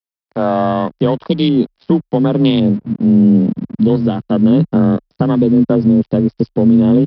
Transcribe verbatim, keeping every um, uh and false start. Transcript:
Tie odchody sú pomerne mm, dosť zásadné. Sama Benitez sme už takisto spomínali.